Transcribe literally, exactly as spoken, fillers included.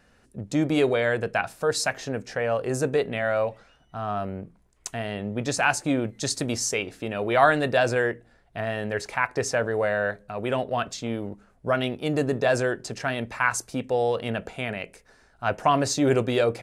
Do be aware that that first section of trail is a bit narrow, um, and we just ask you just to be safe. You know, we are in the desert and there's cactus everywhere. Uh, we don't want you running into the desert to try and pass people in a panic. I promise you it'll be okay.